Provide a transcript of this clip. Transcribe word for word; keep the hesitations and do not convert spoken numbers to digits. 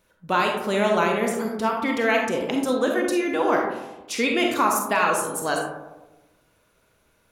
Bite Clear aligners are doctor-directed and delivered to your door. Treatment costs thousands less